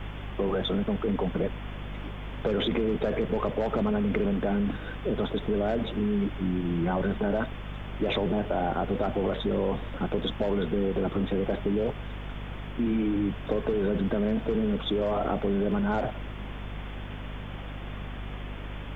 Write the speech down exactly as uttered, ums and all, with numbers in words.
sobre eso en, en concret. Però sí que és veritat que a poc a poc hem anat incrementant els nostres treballs i, i a hores d'ara ja s'ha obert a, a tota la població, a tots els pobles de, de la província de Castelló, i tots els ajuntaments tenen opció a, a poder demanar